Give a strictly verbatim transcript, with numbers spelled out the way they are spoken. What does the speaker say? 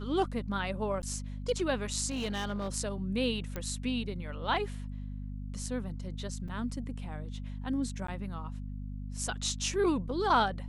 Look at my horse. Did you ever see an animal so made for speed in your life?" The servant had just mounted the carriage and was driving off. "Such true blood!"